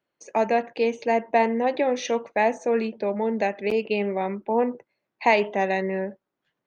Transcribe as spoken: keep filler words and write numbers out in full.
Az adatkészletben nagyon sok felszólító mondat végén van pont, helytelenül.